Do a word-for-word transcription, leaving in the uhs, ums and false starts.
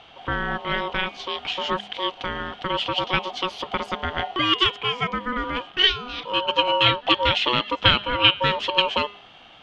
Oglądacie krzyżówki, to, to myślę, że dla dzieci jest super zabawa. No i dziecko jest zadowolone. Fajnie. Będziemy miał piętnaście lat, tak? Jak byłem przy